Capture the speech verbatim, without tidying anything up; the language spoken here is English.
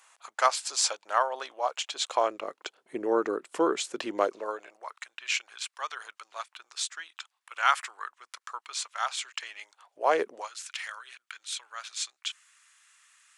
Augustus had narrowly watched his conduct, in order at first that he might learn in what condition his brother had been left in the street, but afterward with the purpose of ascertaining why it was that Harry had been so reticent.